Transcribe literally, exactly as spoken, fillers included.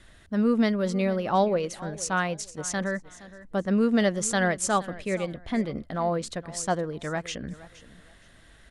The movement was nearly always from the sides to the center, but the movement of the center itself appeared independent and always took a southerly direction.